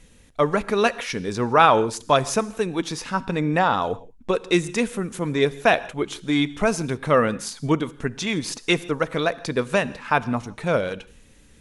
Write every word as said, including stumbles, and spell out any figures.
A recollection is aroused by something which is happening now, but is different from the effect which the present occurrence would have produced if the recollected event had not occurred.